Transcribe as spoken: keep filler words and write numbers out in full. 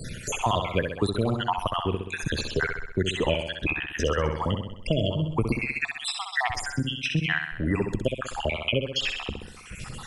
object was going to pop up with a business trip, which you all zero point one with the wheel the